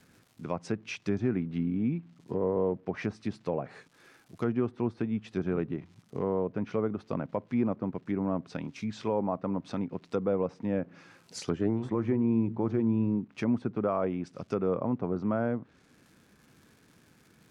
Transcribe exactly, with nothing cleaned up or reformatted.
dvacet čtyři lidí po šesti stolech. U každého stolu sedí čtyři lidi. Ten člověk dostane papír, na tom papíru má napsané číslo, má tam napsaný od tebe vlastně složení, složení koření, k čemu se to dá jíst a tedy. A on to vezme.